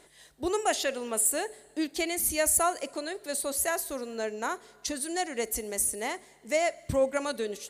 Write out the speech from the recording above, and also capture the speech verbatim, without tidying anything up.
Bunun başarılması, ülkenin siyasal, ekonomik ve sosyal sorunlarına çözümler üretilmesine ve programa dönüş,